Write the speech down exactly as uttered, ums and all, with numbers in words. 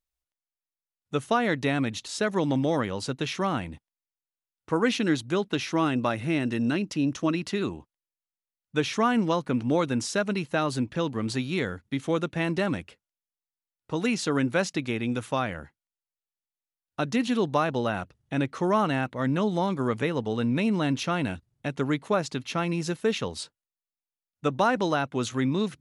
The fire damaged several memorials at the shrine. Parishioners built the shrine by hand in nineteen twenty-two. The shrine welcomed more than seventy thousand pilgrims a year before the pandemic. Police are investigating the fire. A digital Bible app and a Quran app are no longer available in mainland China, at the request of Chinese officials. The Bible app was removed